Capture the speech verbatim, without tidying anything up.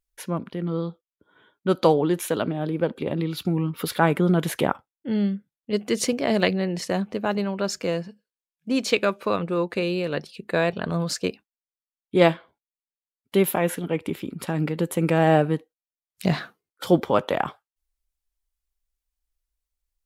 som om det er noget, noget dårligt, selvom jeg alligevel bliver en lille smule forskrækket, når det sker. Mm. Det, det tænker jeg heller ikke nødvendigvis er. Det er bare lige nogen, der skal lige tjekke op på, om du er okay, eller de kan gøre et eller andet måske. Ja, det er faktisk en rigtig fin tanke. Det tænker jeg, jeg vil ja. tro på, at det er.